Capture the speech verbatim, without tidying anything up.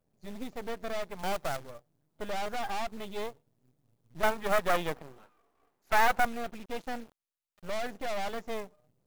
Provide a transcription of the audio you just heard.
जिंदगी से बेहतर है कि मौत आ जाए। तो लिहाजा आपने ये जंग जो है जारी रखनी है। साथ हमने एप्लीकेशन लॉयर्स के हवाले से